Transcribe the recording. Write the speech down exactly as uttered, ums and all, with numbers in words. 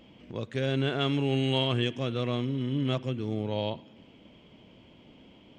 وكان أمر الله قدرا مقدورا.